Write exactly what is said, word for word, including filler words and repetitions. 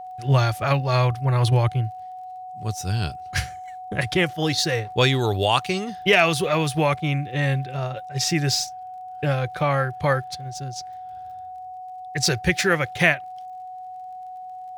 laugh out loud when I was walking. What's that? I can't fully say it. While you were walking? Yeah, I was I was walking, and uh, I see this uh, car parked, and it says, it's a picture of a cat